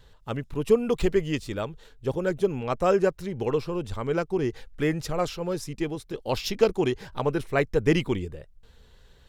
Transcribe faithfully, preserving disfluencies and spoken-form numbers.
আমি প্রচণ্ড ক্ষেপে গিয়েছিলাম যখন একজন মাতাল যাত্রী বড়সড় ঝামেলা করে প্লেন ছাড়ার সময় সিটে বসতে অস্বীকার করে আমাদের ফ্লাইটটা দেরি করিয়ে দেয়।